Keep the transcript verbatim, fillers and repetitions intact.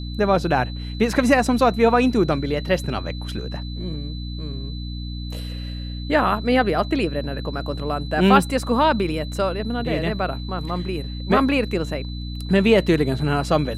det var sådär. Ska vi säga som så att vi var inte utan biljett resten av veckoslutet? Mm, mm. Ja, men jag blir alltid livrädd när det kommer kontrollanter. Mm. Fast jag skulle ha biljett så jag menar det, det. det är bara, man, man, blir, man men, blir till sig. Men vi är tydligen sådana här samvets